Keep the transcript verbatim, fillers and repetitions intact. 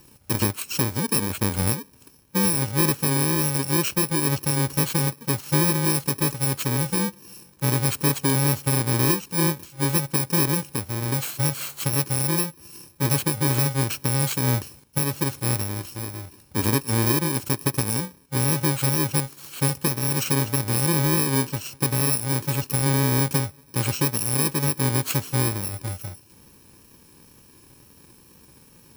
Jetzt schon wieder nicht mehr sein? Ja, ich würde vermeiden, die Großstädte ihres Interesse hat, das Vorliegen auf der Portal zu machen, da das ist kurz mal eine Frage löst und wir sind natürlich davon, dass fast Zeit haben und das macht mir sehr viel Spaß und habe viel Freude an der Folge. Also mit Anmelden auf der Portal? Ja, ich muss sagen, ich habe fast gerade schon zwei Beine hier und ich bedauere eigentlich, dass ich keine Minute, dass ich schon gearbeitet habe und nicht so viel gearbeitet habe.